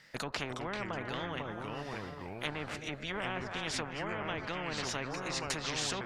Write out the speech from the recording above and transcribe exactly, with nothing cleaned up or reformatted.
Like, okay, where am I going? And if if you're asking yourself, where am I going? It's like, it's because you're so